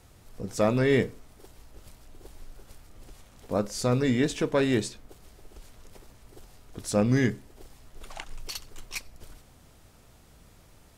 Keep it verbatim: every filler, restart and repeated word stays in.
Пацаны. Пацаны, есть что поесть? Пацаны.